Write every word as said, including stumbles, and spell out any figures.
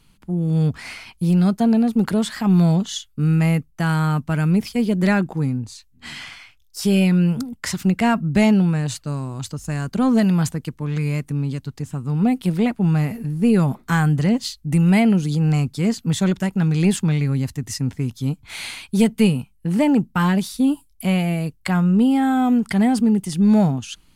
που γινόταν ένας μικρός χαμός με τα παραμύθια για drag queens. Και ξαφνικά μπαίνουμε στο, στο θέατρο, δεν είμαστε και πολύ έτοιμοι για το τι θα δούμε και βλέπουμε δύο άντρες, ντυμένους γυναίκες. Μισό λεπτάκι να μιλήσουμε λίγο για αυτή τη συνθήκη. Γιατί δεν υπάρχει ε, καμία, κανένας μιμητισμός,